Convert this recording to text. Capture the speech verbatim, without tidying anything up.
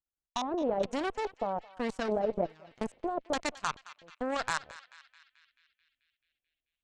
On the identical spot Crusoe lay down and slept like a top for four hours.